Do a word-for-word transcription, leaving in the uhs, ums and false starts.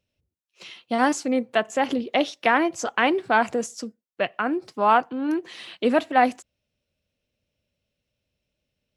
Ja, das finde ich tatsächlich echt gar nicht so einfach, das zu beantworten. Ich würde vielleicht